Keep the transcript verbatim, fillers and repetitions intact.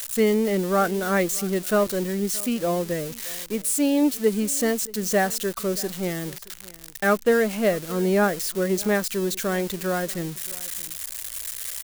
thin and rotten ice he had felt under his feet all day. It seemed that he sensed disaster close at hand, out there ahead on the ice where his master was trying to drive him.